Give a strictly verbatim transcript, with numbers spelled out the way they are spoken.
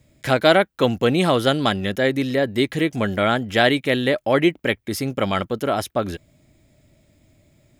खाकाराक company हावसान मान्यताय दिल्ल्या देखरेख मंडळान जारी केल्लें ऑडिट प्रॅक्टिसिंग प्रमाणपत्र आसपाक जाय.